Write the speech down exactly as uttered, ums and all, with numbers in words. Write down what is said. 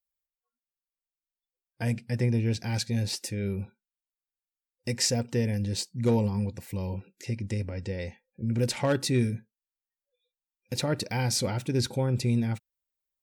I I think they're just asking us to accept it and just go along with the flow, take it day by day. I mean, but it's hard to, it's hard to ask. So after this quarantine, after